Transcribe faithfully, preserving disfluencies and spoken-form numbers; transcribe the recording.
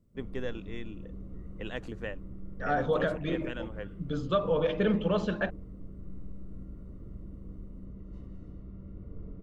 كده الايه الاكل فعلا. يعني هو كان بي... بالظبط هو بيحترم تراث الاكل